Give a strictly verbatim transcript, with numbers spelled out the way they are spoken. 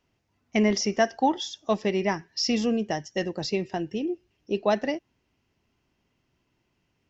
En el citat curs oferirà sis unitats d'educació infantil i quatre